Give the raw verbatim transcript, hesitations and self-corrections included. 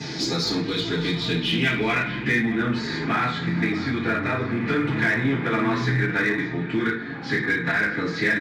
Estação Dois, Prefeito Santinho. E agora terminamos esse espaço que tem sido tratado com tanto carinho pela nossa Secretaria de Cultura, secretária Franciele.